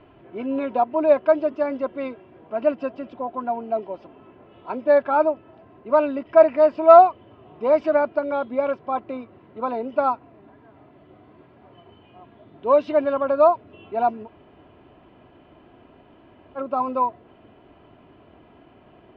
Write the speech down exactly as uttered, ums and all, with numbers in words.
ఇన్ని డబ్బులు ఎక్కడి నుంచి వచ్చాయని చెప్పి ప్రజలు చర్చించుకోకుండా ఉండడం కోసం. అంతేకాదు ఇవాళ లిక్కర్ కేసులో దేశవ్యాప్తంగా బీఆర్ఎస్ పార్టీ ఇవాళ ఎంత దోషిగా నిలబడదో ఇలా జరుగుతూ ఉందో